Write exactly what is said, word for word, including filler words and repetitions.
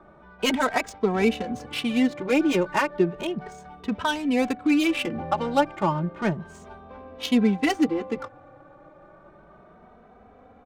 In her explorations, she used radioactive inks to pioneer the creation of electron prints. She revisited the